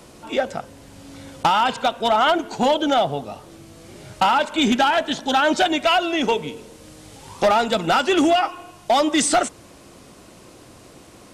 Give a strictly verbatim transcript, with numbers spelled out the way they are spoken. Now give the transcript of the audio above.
किया था। आज का कुरान खोदना होगा, आज की हिदायत इस कुरान से निकालनी होगी। कुरान जब नाजिल हुआ ऑन दी सर्फ